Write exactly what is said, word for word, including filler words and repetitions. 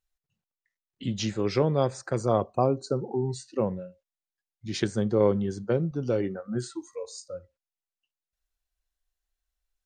I dziwożona wskazała palcem ową stronę, gdzie się znajdował niezbędny dla jej namysłów rozstaj.